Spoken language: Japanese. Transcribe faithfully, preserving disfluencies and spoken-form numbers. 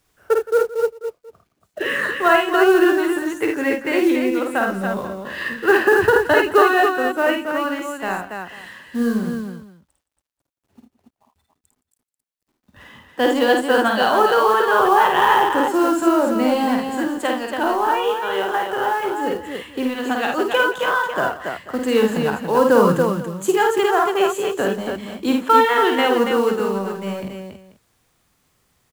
マインドフルネスしてくれて、ひりのさんの最高だった、最高でした。うん。私はそうなんか、おどおどわらーと、そうそうね、すずちゃんがかわいいのよ、ハートアイズ。ひみのさんがうきょうきょうと、ことよさんがおどおど、違う違う激しいとね、いっぱいあるね、おどおどをね。